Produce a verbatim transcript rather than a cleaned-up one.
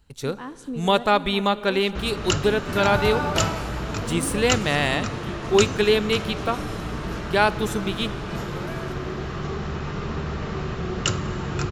च मता बीमा क्लेम गी उद्धरत करा दे ओ जिसलै मैं कोई क्लेम नेईं कीता। क्या तुस मिगी